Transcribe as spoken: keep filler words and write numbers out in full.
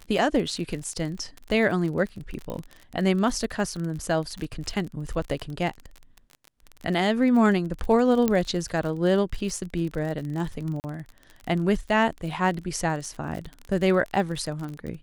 The others you can stint, they are only working people, and they must accustom themselves to be content with what they can get. And every morning the poor little wretches got a little piece of bee bread and nothing more, and with that they had to be satisfied, though they were ever so hungry.